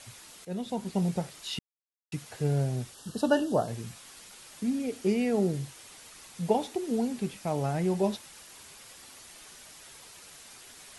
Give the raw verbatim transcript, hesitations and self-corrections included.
Eu não sou uma pessoa muito artística. Eu sou da linguagem. E eu gosto muito de falar e eu gosto